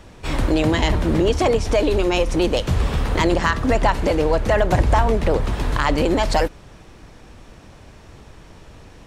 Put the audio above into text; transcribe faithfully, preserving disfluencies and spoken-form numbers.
ನಿಮ್ಮ ಮೀಸಲಿಸ್ಟಲ್ಲಿ ನಿಮ್ಮ ಹೆಸರಿದೆ, ನನಗೆ ಹಾಕಬೇಕಾಗ್ತದೆ, ಒತ್ತಡ ಬರ್ತಾ ಉಂಟು. ಆದ್ದರಿಂದ ಸ್ವಲ್ಪ